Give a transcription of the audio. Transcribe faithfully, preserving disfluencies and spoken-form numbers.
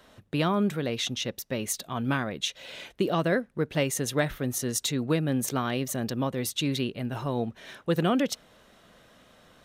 beyond relationships based on marriage. The other replaces references to women's lives and a mother's duty in the home with an undertaking